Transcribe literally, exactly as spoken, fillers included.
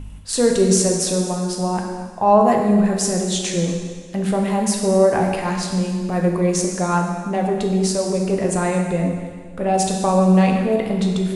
Certes, said Sir Launcelot, all that you have said is true, and from henceforward I cast me, by the grace of God, never to be so wicked as I have been, but as to follow knighthood and to do